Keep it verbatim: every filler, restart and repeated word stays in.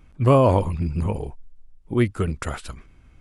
Oh, no. We couldn't trust him.